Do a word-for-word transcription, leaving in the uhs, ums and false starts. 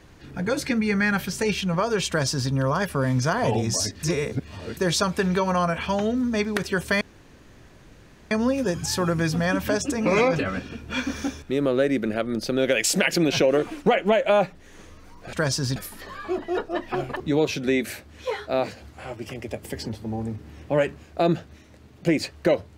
A ghost can be a manifestation of other stresses in your life or anxieties. Oh There's something going on at home, maybe with your family. Family that sort of is manifesting. Damn it. Me and my lady have been having something like smacks him in the shoulder. Right, right, uh. Stresses. You all should leave. Uh, oh, we can't get that fixed until the morning. All right, um, please, go.